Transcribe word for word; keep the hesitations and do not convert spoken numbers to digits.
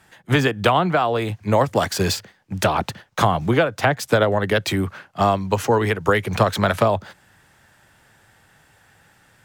Visit Don Valley North Lexus dot com. We got a text that I want to get to um, before we hit a break and talk some N F L.